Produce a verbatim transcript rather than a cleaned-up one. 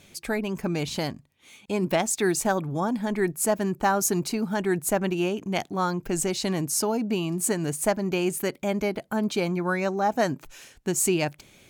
Trading Commission. Investors held one hundred seven thousand two hundred seventy-eight net long position in soybeans in the seven days that ended on January eleventh. The C F